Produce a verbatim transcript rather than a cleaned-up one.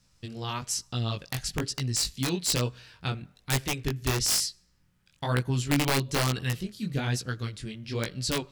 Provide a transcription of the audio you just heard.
lots of experts in this field. So um, I think that this article is really well done, and I think you guys are going to enjoy it. And so